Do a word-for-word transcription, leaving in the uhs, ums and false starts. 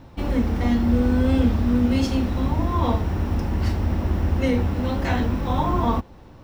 ไม่เหมือนกันเลยมึงไม่ใช่พ่อเด็กต้องการพ่อ